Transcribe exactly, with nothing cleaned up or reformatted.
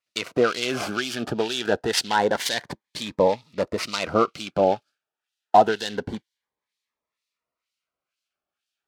if there is reason to believe that this might affect people, that this might hurt people, other than the people.